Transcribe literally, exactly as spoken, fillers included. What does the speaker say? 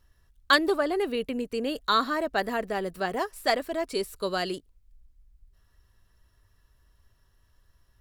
అందువలన వీటిని తినే ఆహార పదార్థాల ద్వారా సరఫరా చేసుకోవాలి.